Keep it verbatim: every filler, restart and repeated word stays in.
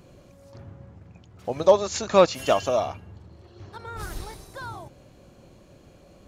我们都是刺客型角色啊。